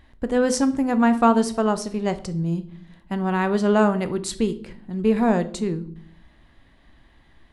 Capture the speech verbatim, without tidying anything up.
But there was something of my father's philosophy left in me, and when I was alone it would speak, and be heard too.